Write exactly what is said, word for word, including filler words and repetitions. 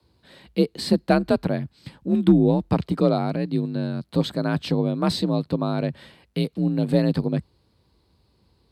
e settantatré, un duo particolare di un toscanaccio come Massimo Altomare e un veneto come